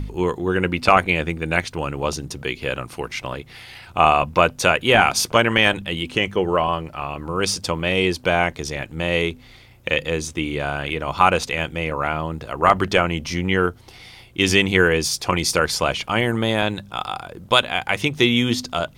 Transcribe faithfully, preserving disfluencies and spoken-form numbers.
We're, we're going to be talking, I think the next one wasn't a big hit, unfortunately. Uh, but uh, yeah, Spider-Man, you can't go wrong. Uh, Marissa Tomei is back as Aunt May, as the uh, you know hottest Aunt May around. Uh, Robert Downey Junior is in here as Tony Stark slash Iron Man. Uh, but I think they used a,